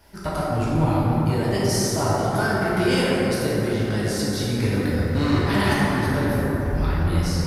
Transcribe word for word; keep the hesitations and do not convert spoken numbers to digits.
الطاقات مجموعة إرادات السابقة ككيان استاذ باش يقال السمسي كذا وكذا. مم. أنا عاد نختلف مع الناس